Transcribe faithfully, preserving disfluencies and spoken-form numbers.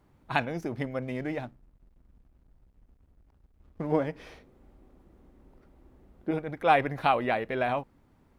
อ่านหนังสือพิมพ์วันนี้หรือยังคุณรู้ไหมเรื่องนั้นกลายเป็นข่าวใหญ่ไปแล้ว